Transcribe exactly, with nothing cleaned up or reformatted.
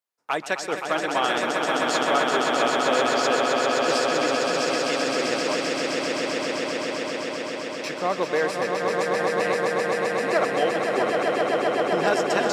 I texted a friend of mine, one of my subscribers, and said, Chicago Bears head. You got a mobile quarterback who has attention.